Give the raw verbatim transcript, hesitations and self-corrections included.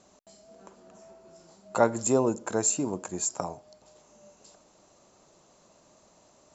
как делать красиво кристалл